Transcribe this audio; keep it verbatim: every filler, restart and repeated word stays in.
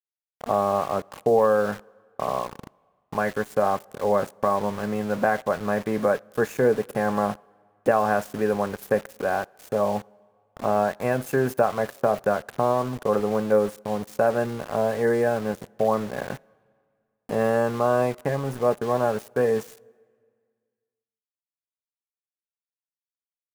uh, a core um, Microsoft O S problem. I mean, the back button might be, but for sure the camera, Dell has to be the one to fix that. So uh, answers dot microsoft dot com, go to the Windows Phone seven uh, area, and there's a form there. And my camera's about to run out of space.